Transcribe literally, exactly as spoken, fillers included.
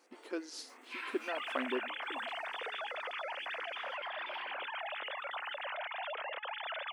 because he could not find it.